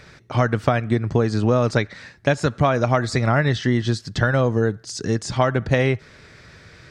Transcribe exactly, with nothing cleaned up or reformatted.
hard to find good employees as well. It's like that's the, probably the hardest thing in our industry is just the turnover. It's it's hard to pay.